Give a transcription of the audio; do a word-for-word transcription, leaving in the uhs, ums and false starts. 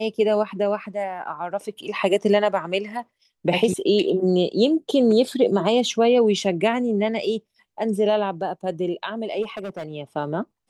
كده واحدة واحدة أعرفك إيه الحاجات اللي أنا باعملها، أكيد. بحيث إيه إن يمكن يفرق معايا شوية ويشجعني إن أنا إيه أنزل ألعب بقى بادل، أعمل أي حاجة تانية، فاهمة؟